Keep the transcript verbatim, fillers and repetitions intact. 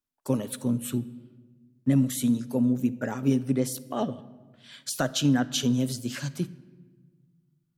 Konec konců nemusí nikomu vyprávět, kde spal. Stačí nadšeně vzdychat.